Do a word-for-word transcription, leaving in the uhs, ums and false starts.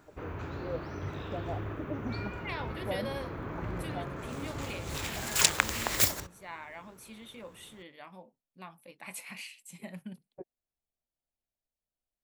对啊，我就觉得就是平时又不联系一下，然后其实是有事，然后浪费大家时间。